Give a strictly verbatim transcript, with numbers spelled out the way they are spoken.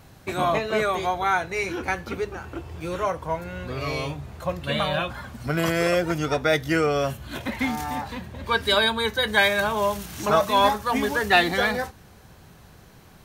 พี่ก็พี่ก็บอกว่านี่การชีวิตอยู่รอดของคนขี้เมาครับวันนี้คุณอยู่กับแบกเยอะก๋วยเตี๋ยวยังมีเส้นใหญ่นะครับผมมะละกอต้องมีเส้นใหญ่ใช่ไหม